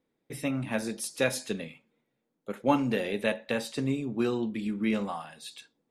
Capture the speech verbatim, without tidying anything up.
Everything has its destiny, but one day that destiny will be realized.